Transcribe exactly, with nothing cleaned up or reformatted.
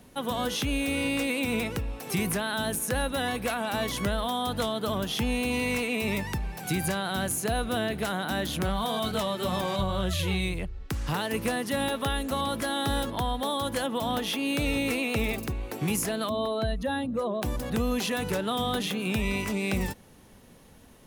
واشی تی دست بگشم آداداشی تی دست بگشم آداداشی هر کجه ونگ آدم آماده باشی مثل آه جنگ و دوش کلاشی